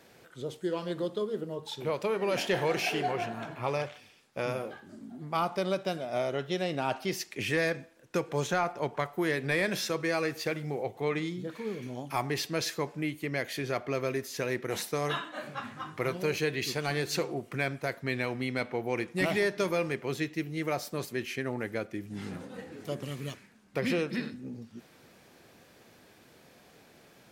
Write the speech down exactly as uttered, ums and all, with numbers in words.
Zaspívám Gotovi v noci. No, to by bylo ještě horší možná, ale uh, má tenhle ten uh, rodinný nátisk, že to pořád opakuje nejen sobě, ale i celému okolí. Děkuju, no. A my jsme schopní tím, jak si zaplevelit celý prostor, protože když se na něco upnem, tak my neumíme povolit. Někdy je to velmi pozitivní vlastnost, většinou negativní. No. To je pravda. Takže